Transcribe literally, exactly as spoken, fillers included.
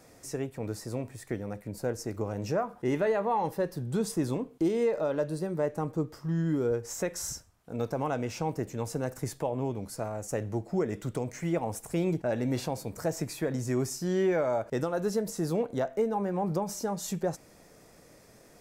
Séries qui ont deux saisons puisqu'il n'y en a qu'une seule, c'est Go Ranger. Et il va y avoir en fait deux saisons et euh, la deuxième va être un peu plus euh, sexe. Notamment la méchante est une ancienne actrice porno, donc ça, ça aide beaucoup. Elle est toute en cuir, en string. Euh, les méchants sont très sexualisés aussi. Euh, et dans la deuxième saison, il y a énormément d'anciens super